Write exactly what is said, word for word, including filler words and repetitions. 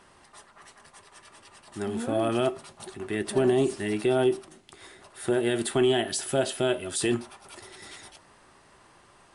Another fiver. It's going to be a twenty. There you go. thirty over twenty-eight. That's the first thirty I've seen.